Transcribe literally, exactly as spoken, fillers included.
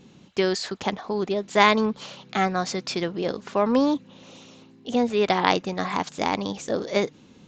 those who can hold your Zanny and also to the wheel. For me, you can see that I did not have Zanny, so it